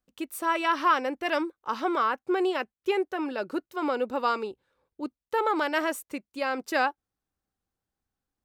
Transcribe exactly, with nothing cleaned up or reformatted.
चिकित्सायाः अनन्तरम् अहम् आत्मनि अत्यन्तं लघुत्वम् अनुभवामि, उत्तममनःस्थित्यां च।